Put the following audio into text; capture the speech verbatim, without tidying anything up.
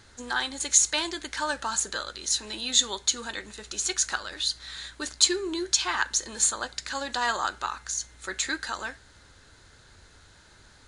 nine has expanded the color possibilities from the usual two hundred fifty-six colors with two new tabs in the Select Color dialog box for True Color